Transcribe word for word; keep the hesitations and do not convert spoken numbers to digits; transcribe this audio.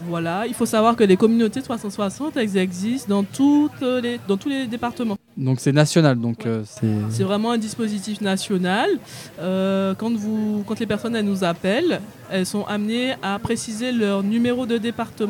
Voilà, il faut savoir que les communautés trois cent soixante, elles existent dans, toutes les, dans tous les départements. Donc c'est national, donc ouais. euh, c'est... C'est vraiment un dispositif national. Euh, quand, vous, quand les personnes elles nous appellent, elles sont amenées à préciser leur numéro de département.